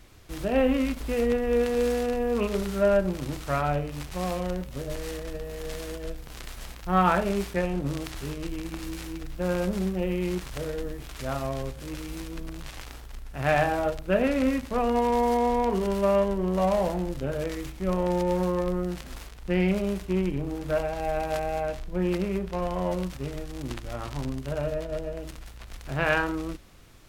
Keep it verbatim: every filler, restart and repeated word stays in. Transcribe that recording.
They children cried for bread. I can see the neighbors shouting as they crawl along the shore, thinking that we've all been drowned and